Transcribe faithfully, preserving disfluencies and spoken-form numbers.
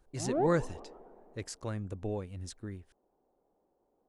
"Is it worth it?" exclaimed the boy in his grief.